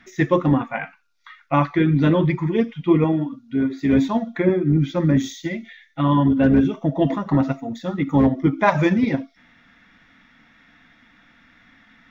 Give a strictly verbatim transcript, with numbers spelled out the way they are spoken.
ne sait pas comment faire. Alors que nous allons découvrir tout au long de ces leçons que nous sommes magiciens en, dans la mesure qu'on comprend comment ça fonctionne et qu'on peut parvenir